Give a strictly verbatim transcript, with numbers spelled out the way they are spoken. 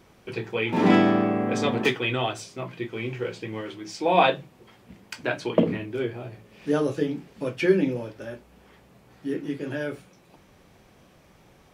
particularly, it's not particularly nice, it's not particularly interesting, whereas with slide, that's what you can do, hey? The other thing, by tuning like that, you, you can have